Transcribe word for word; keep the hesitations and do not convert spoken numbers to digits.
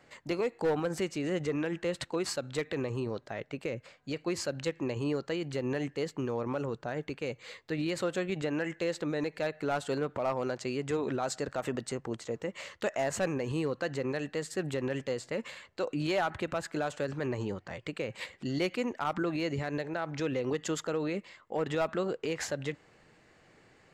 देखो एक कॉमन सी चीज़ है, जनरल टेस्ट कोई सब्जेक्ट नहीं होता है, ठीक है, ये कोई सब्जेक्ट नहीं होता, ये जनरल टेस्ट नॉर्मल होता है, ठीक है। तो ये सोचो कि जनरल टेस्ट मैंने क्या क्लास ट्वेल्व में पढ़ा होना चाहिए, जो लास्ट ईयर काफ़ी बच्चे पूछ रहे थे, तो ऐसा नहीं होता। जनरल टेस्ट सिर्फ जनरल टेस्ट है, तो ये आपके पास क्लास ट्वेल्व में नहीं होता है, ठीक है। लेकिन आप लोग ये ध्यान रखना, आप जो लैंग्वेज चूज़ करोगे और जो आप लोग एक सब्जेक्ट